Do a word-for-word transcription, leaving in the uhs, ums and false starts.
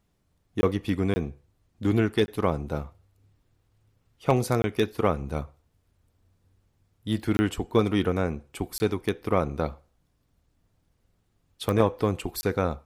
여기 비구는 눈을 꿰뚫어 안다. 형상을 꿰뚫어 안다. 이 둘을 조건으로 일어난 족쇄도 꿰뚫어 안다. 전에 없던 족쇄가